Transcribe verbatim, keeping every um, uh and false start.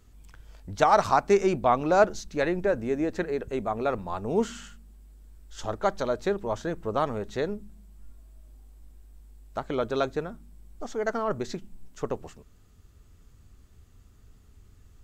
যার হাতে এই বাংলার স্টিয়ারিংটা দিয়ে দিয়েছেন এই বাংলার মানুষ, সরকার চালাচ্ছেন, প্রশাসনিক প্রধান হয়েছেন, তাকে লজ্জা লাগছে না? দর্শক, এটা আমার বেসিক ছোট প্রশ্ন।